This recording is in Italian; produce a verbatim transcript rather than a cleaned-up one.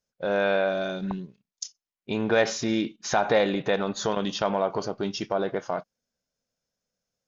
Ehm, ingressi satellite non sono, diciamo, la cosa principale che faccio.